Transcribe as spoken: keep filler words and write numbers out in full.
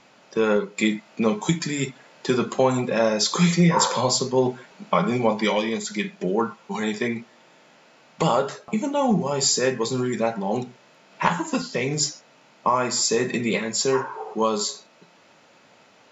to get you know quickly to the point as quickly as possible. I didn't want the audience to get bored or anything. But even though what I said wasn't really that long, half of the things I said in the answer was